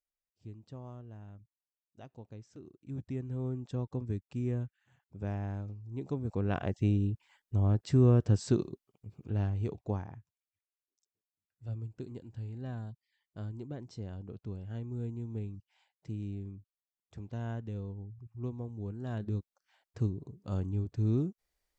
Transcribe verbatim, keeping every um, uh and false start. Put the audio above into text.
khiến cho là đã có cái sự ưu tiên hơn cho công việc kia, và những công việc còn lại thì nó chưa thật sự là hiệu quả. Và mình tự nhận thấy là, ờ, những bạn trẻ ở độ tuổi hai mươi như mình thì chúng ta đều luôn mong muốn là được thử ở nhiều thứ,